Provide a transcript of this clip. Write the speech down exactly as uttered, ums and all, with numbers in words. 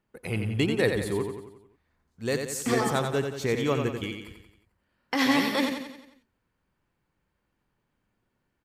ending the episode. Let's let's have the cherry on the cake.